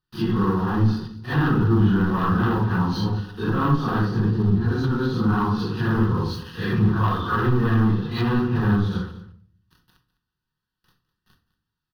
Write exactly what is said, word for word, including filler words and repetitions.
Keeper Alliance, and the Hoosier Environmental Council that dump sites containing hazardous amounts of chemicals that can cause brain damage and cancer.